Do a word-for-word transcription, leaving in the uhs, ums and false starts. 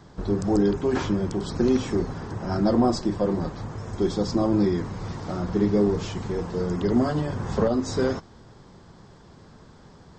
Более точно эту встречу нормандский формат. То есть основные переговорщики — это Германия, Франция.